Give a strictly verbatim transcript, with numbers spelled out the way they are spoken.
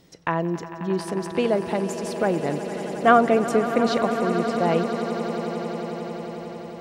and use some Stabilo pens to spray them. Now I'm going to finish it off for you today